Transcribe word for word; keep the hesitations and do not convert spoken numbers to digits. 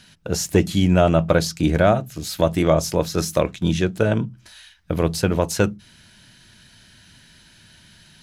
z Tetína na Pražský hrad. Svatý Václav se stal knížetem v roce dvacet.